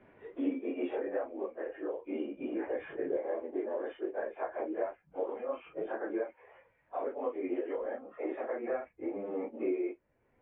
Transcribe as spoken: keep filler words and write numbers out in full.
y, y, y se vende a muy buen precio. Y, y es, es realmente no respeta esa calidad, por lo menos esa calidad, a ver cómo te diría yo, ¿eh? esa calidad de, de,